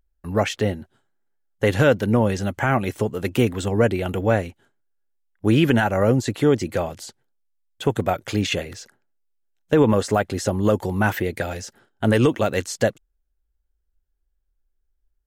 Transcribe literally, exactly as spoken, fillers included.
and rushed in. They'd heard the noise and apparently thought that the gig was already underway. We even had our own security guards. Talk about clichés. They were most likely some local mafia guys, and they looked like they'd stepped